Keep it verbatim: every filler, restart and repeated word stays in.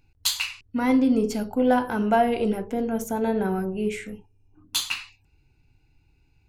Mahindi ni chakula ambayo inapendwa sana na Wagishu.